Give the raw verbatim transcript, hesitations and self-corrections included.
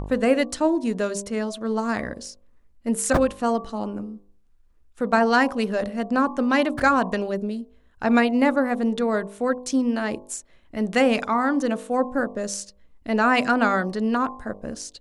For they that told you those tales were liars, and so it fell upon them. For by likelihood, had not the might of God been with me, I might never have endured fourteen nights, and they armed and afore purposed, and I unarmed and not purposed.